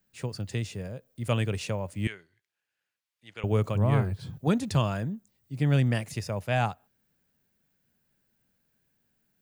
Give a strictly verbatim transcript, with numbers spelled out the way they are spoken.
shorts and a T-shirt, you've only got to show off you. You've got to work on right. you. Wintertime, you can really max yourself out.